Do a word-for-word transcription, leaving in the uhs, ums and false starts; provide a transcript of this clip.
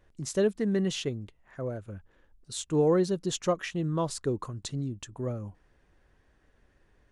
Instead of diminishing, however, the stories of destruction in Moscow continued to grow.